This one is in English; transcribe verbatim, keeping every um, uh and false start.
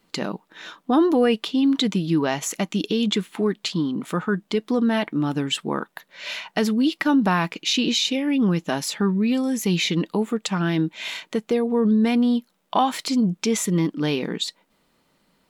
One boy came to the U S at the age of fourteen for her diplomat mother's work. As we come back, she is sharing with us her realization over time that there were many, often dissonant layers